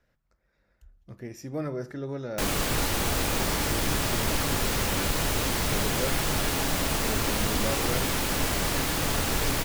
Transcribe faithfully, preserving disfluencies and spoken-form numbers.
Ok, sí, bueno, es que luego la...